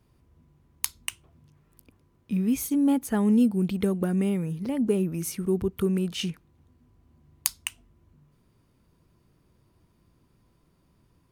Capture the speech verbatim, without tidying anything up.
Ìrísí mẹ́ta onígun dídọ́gba mẹ́rin lẹ́gbẹ̀ẹ́ ìrísí róbótó méjì.